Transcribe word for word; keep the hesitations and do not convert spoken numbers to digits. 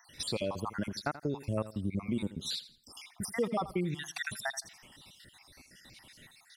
So, as an example, healthy human beings. Instead of not being